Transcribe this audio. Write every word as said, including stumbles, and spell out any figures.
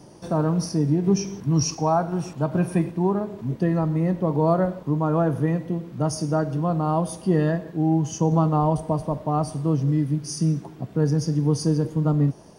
estarão inseridos nos quadros da Prefeitura, no treinamento agora para o maior evento da cidade de Manaus, que é o Show Manaus Passo a Passo dois mil e vinte e cinco. A presença de vocês é fundamental.